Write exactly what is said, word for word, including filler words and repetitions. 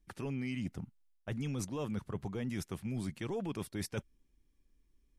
электронный ритм. Одним из главных пропагандистов музыки роботов, то есть